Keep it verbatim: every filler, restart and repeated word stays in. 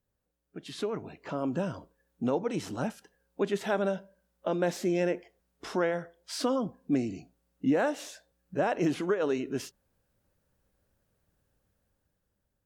Put your sword away. Calm down. Nobody's left. We're just having a, a messianic prayer song meeting. Yes? That is really the